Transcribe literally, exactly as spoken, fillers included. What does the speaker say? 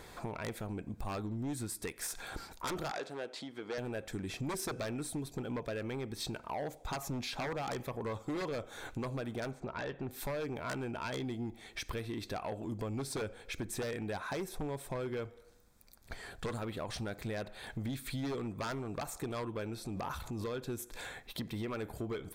einfach mit ein paar Gemüsesticks. Andere Alternative wäre natürlich Nüsse. Bei Nüssen muss man immer bei der Menge ein bisschen aufpassen. Schau da einfach oder höre nochmal die ganzen alten Folgen an. In einigen spreche ich da auch über Nüsse, speziell in der Heißhungerfolge. Dort habe ich auch schon erklärt, wie viel und wann und was genau du bei Nüssen beachten solltest. Ich gebe dir hier mal eine grobe